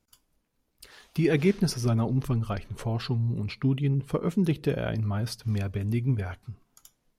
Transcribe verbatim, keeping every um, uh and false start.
Die Ergebnisse seiner umfangreichen Forschungen und Studien veröffentlichte er in meist mehrbändigen Werken.